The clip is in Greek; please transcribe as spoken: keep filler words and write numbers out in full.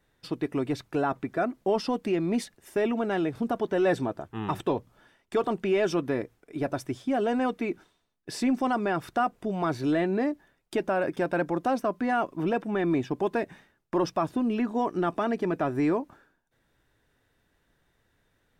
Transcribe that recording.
ότι οι εκλογές κλάπηκαν, όσο ότι εμείς θέλουμε να ελεγχθούν τα αποτελέσματα. Mm. Αυτό. Και όταν πιέζονται για τα στοιχεία, λένε ότι σύμφωνα με αυτά που μας λένε και τα, και τα ρεπορτάζ τα οποία βλέπουμε εμείς. Οπότε προσπαθούν λίγο να πάνε και με τα δύο.